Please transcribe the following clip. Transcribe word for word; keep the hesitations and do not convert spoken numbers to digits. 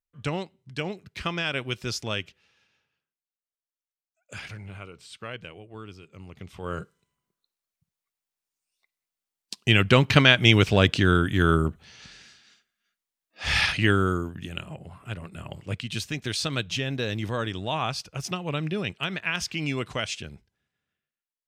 don't don't come at it with this like, I don't know how to describe that. What word is it I'm looking for? You know, don't come at me with like your your your, you know, I don't know, like you just think there's some agenda and you've already lost. That's not what I'm doing. I'm asking you a question.